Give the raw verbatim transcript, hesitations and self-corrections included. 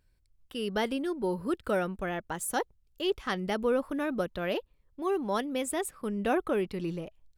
কেইবাদিনো বহুত গৰম পৰাৰ পাছত এই ঠাণ্ডা বৰষুণৰ বতৰে মোৰ মন মেজাজ সুন্দৰ কৰি তুলিলে।